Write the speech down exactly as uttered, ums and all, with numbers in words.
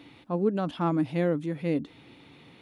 I would not harm a hair of your head.